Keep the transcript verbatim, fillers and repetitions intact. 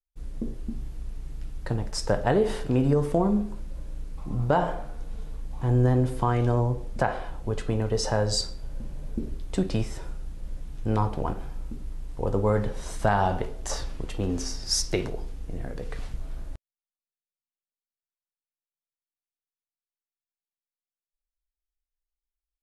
connects the alif, medial form, ba, and then final ta, which we notice has two teeth, not one, for the word thabit, which means stable in Arabic.